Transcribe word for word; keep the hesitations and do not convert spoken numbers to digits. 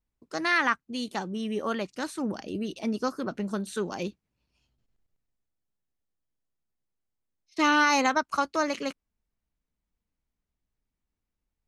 ก็น่ารักดีกับวีวีโอเลตก็สวยวีอันนี้ก็คือแบบเป็นคนสวยใช่แล้วแบบเขาตัวเล็ก